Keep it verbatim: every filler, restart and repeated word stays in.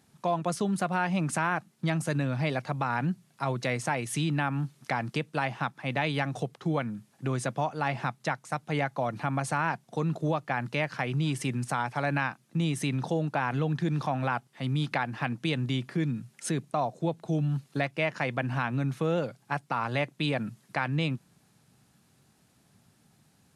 กองประชุมสภาแห่งชาติยังเสนอให้รัฐบาลเอาใจใส่ชี้นำการเก็บรายรับให้ได้อย่างครบถ้วนโดยเฉพาะรายรับจากทรัพยากรธรรมชาติค้นคว้าการแก้ไขหนี้สินสาธารณะหนี้สินโครงการลงทุนของรัฐให้มีการหันเปลี่ยนดีขึ้นสืบต่อควบคุมและแก้ไขปัญหาเงินเฟ้ออัตราแลกเปลี่ยนการเน่ง